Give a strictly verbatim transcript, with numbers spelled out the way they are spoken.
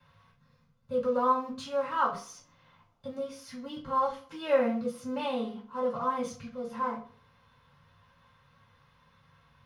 They belong to your house, and they sweep all fear and dismay out of honest people's hearts.